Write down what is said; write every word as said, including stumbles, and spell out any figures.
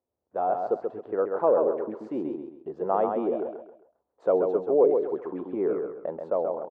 Thus, a particular color which we see is an idea. So is a voice which we hear, and so on.